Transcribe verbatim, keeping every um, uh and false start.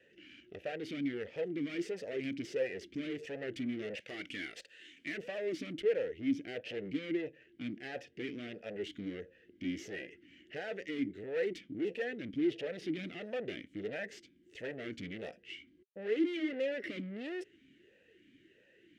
You'll find us on your home devices. All you have to say is play Throw Martini Lunch podcast. And follow us on Twitter. He's at Jim Garrity. I'm at Dateline underscore D C. Have a great weekend, and please join us again on Monday for the next Throw Martini Lunch. Radio America News.